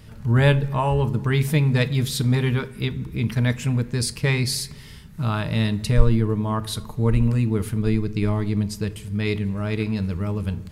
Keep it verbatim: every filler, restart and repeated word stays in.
read all of the briefing that you've submitted in connection with this case uh, and tailor your remarks accordingly. We're familiar with the arguments that you've made in writing and the relevant